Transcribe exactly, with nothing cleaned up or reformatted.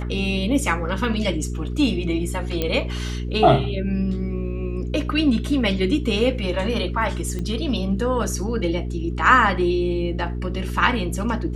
e noi siamo una famiglia di sportivi, devi sapere, e, ah. um, e quindi chi meglio di te per avere qualche suggerimento su delle attività de, da poter fare insomma tutti